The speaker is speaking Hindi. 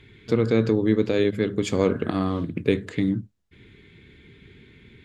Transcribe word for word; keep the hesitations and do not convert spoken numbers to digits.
तो रहता है तो वो भी बताइए, फिर कुछ और आ, देखेंगे।